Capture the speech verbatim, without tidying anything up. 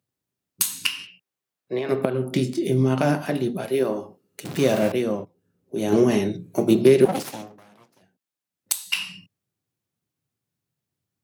Aneno palo tic I mwaka alip aryo kï pyero aryo wie angwën obibedo